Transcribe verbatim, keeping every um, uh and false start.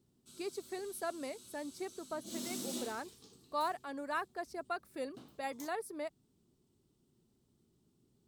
किछु फिल्मसबमे संक्षिप्त उपस्थितिक उपरान्त, कौर अनुराग कश्यपक फिल्म पेडलर्समे